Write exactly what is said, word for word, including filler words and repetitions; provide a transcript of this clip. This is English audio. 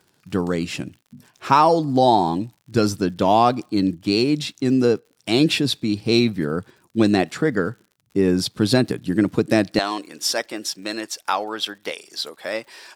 duration. How long does the dog engage in the anxious behavior when that trigger is presented? You're going to put that down in seconds, minutes, hours, or days, okay?